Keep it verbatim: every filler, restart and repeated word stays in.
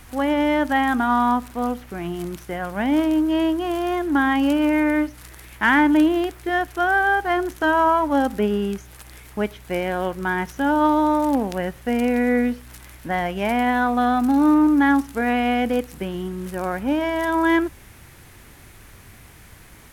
with an awful scream still ringing in my ears. I leaped a foot and saw a beast, which filled my soul with fears. The yellow moon now spread its beams o'er hill and